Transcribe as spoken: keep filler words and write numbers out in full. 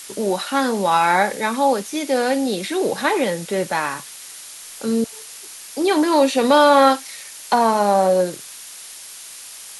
武汉玩儿，然后我记得你是武汉人，对吧？嗯，你有没有什么，呃